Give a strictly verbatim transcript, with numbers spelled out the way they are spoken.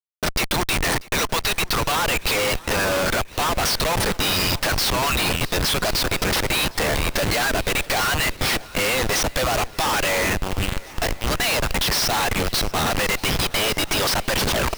e lo potevi trovare che eh, rappava strofe di canzoni, delle sue canzoni preferite, italiane, americane, e le sapeva rappare. Eh, non era necessario insomma avere degli inediti o saper fare un